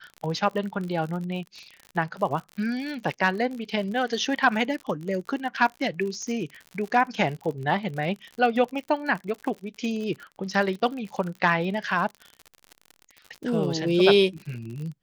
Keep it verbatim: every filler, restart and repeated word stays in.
โอ๊ย ชอบเล่นคนเดียวนู่นนี่ นางก็บอกว่า "อืม แต่การเล่น Retainer จะช่วยทำให้ได้ผลเร็วขึ้นนะครับ เนี่ยดูสิ ดูกล้ามแขนผมนะ เห็นไหม เรายกไม่ต้องหนัก ยกถูกวิธี คุณชาลีต้องมีคนไกด์นะครับ" เธอ ฉันอุ๊ย ก็แบบ อื้อฮือ